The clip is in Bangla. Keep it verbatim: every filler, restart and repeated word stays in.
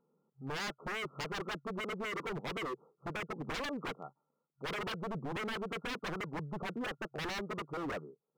না খেয়ে সাঁতার কাটতে গেলে যে এরকম হবে সেটা তো জানারই কথা। পরের বার যদি ডুবে না যেতে চায় তাহলে বুদ্ধি খাটিয়ে একটা কলা অন্তত খেয়ে যাবে।